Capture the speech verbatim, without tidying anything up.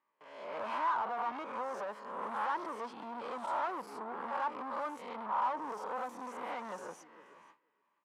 Herr aber war mit Josef und wandte sich ihm in Treue zu und gab ihm Gunst in den Augen des obersten des Gefängnisses.